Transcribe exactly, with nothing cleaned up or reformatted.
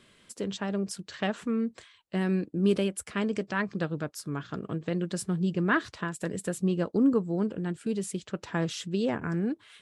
die Entscheidung zu treffen, ähm, mir da jetzt keine Gedanken darüber zu machen. Und wenn du das noch nie gemacht hast, dann ist das mega ungewohnt und dann fühlt es sich total schwer an,